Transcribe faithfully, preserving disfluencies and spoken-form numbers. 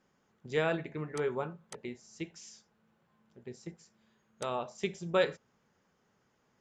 J R decremented by one, that is six. That is six. Uh, six by